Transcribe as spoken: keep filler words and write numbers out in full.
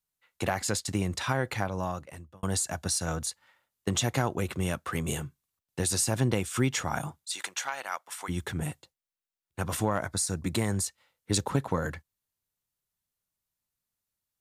Get access to the entire catalog and bonus episodes, then check out Wake Me Up Premium. There's a seven-day free trial, so you can try it out before you commit. Now, before our episode begins, here's a quick word